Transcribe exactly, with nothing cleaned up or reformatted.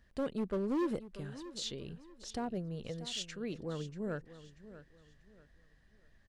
"Don't you believe it?" gasped she, stopping me in the street where we were.